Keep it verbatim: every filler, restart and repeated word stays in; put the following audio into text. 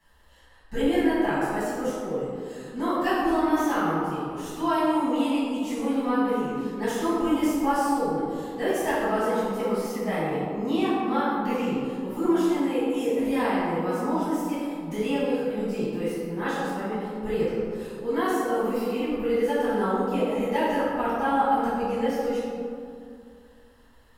Примерно так, спасибо школе. Но как было на самом деле? Что они умели и чего не могли? На что были способны? Давайте так обозначим тему заседания. Не могли. Вымышленные и реальные возможности древних людей, то есть наших с вами предков. У нас в эфире популяризатор науки, редактор портала антропогенез точка ру.